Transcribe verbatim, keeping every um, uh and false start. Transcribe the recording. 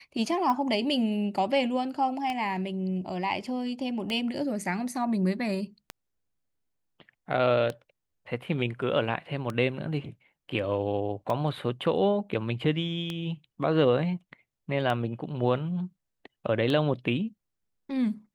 Thì chắc là hôm đấy mình có về luôn không hay là mình ở lại chơi thêm một đêm nữa rồi sáng hôm sau mình mới về? Ờ, thế thì mình cứ ở lại thêm một đêm nữa đi. Kiểu có một số chỗ kiểu mình chưa đi bao giờ ấy, nên là mình cũng muốn ở đấy lâu một tí. Ừ.